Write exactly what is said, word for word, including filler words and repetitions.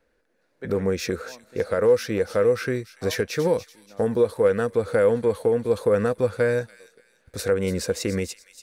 думающих «я хороший, я хороший». За счет чего? Он плохой, она плохая, он плохой, он плохой, она плохая. По сравнению со всеми этими